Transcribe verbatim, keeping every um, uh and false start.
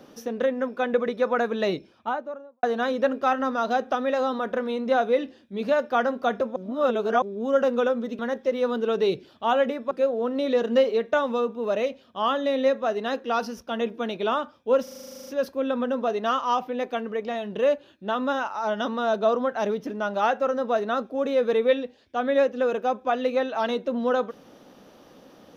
சென்று இன்னும் கண்டுபிடிக்கப்படவில்லை. அது தொடர்ந்து இதன் காரணமாக தமிழகம் மற்றும் இந்தியாவில் மிக கடும் கட்டுப்பாடு ஊரடங்களும் விதிக்கென தெரிய வந்துள்ளது. ஆல்ரெடி ஒன்னிலிருந்து எட்டாம் வகுப்பு வரை ஆன்லைன்லேயே பார்த்தீங்கன்னா கிளாஸஸ் கண்டக்ட் பண்ணிக்கலாம். ஒரு சில ஸ்கூல்ல மட்டும் பார்த்தீங்கன்னா ஆஃப்லைன்ல கண்டுபிடிக்கலாம் என்று நம்ம நம்ம கவர்மெண்ட் அறிவிச்சிருந்தாங்க. அது தொடர்ந்து பார்த்தீங்கன்னா கூடிய விரைவில் தமிழகத்தில் இருக்க பள்ளிகள் அனைத்தும் மூடப்படும்.